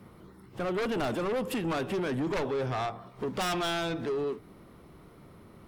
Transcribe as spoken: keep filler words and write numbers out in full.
ကျွန်တော်ပြောချင်တာကျွန်တော်တို့ဖြစ်မှဖြစ်မဲ့ရွေးကောက်ပွဲဟာဟိုတာမန်ဟို